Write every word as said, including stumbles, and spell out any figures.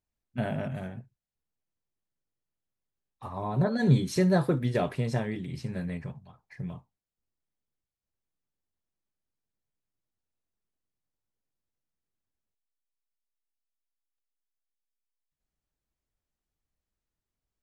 嗯嗯嗯。哦，那那你现在会比较偏向于理性的那种吗？是吗？